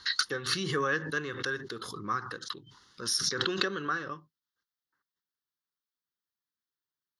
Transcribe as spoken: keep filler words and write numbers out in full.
كان في هوايات تانية ابتدت تدخل مع الكرتون، بس الكرتون كمل معايا اه